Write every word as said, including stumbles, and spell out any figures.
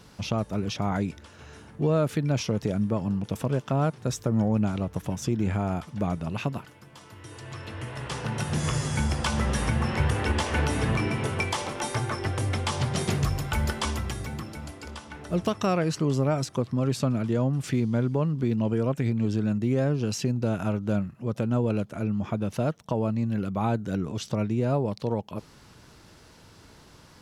النشاط الإشعاعي. وفي النشرة أنباء متفرقة تستمعون إلى تفاصيلها بعد لحظات. التقى رئيس الوزراء سكوت موريسون اليوم في ملبورن بنظيرته النيوزيلندية جاسيندا أردن، وتناولت المحادثات قوانين الأبعاد الأسترالية وطرق